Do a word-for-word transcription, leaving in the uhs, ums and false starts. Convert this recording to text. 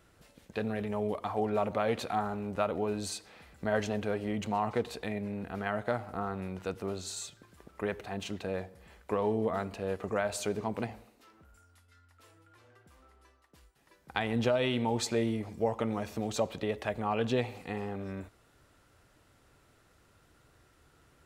didn't really know a whole lot about, and that it was merging into a huge market in America, and that there was great potential to grow and to progress through the company. I enjoy mostly working with the most up-to-date technology. Um,